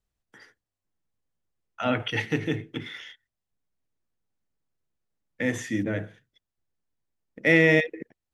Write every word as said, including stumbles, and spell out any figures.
Ah, ok. Eh sì, dai. Eh,